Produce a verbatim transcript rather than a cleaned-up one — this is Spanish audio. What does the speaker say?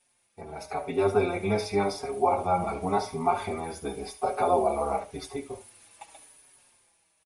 En las capillas de la iglesia se guardan algunas imágenes de destacado valor artístico.